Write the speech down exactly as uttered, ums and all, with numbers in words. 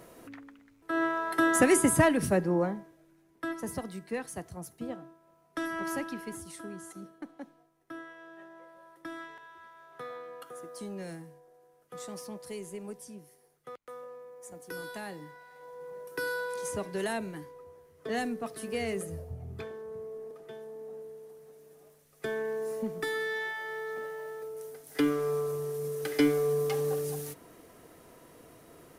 Vous savez, c'est ça le fado, hein. Ça sort du cœur, ça transpire. C'est pour ça qu'il fait si chaud ici. C'est une, une chanson très émotive, sentimentale, qui sort de l'âme, l'âme portugaise.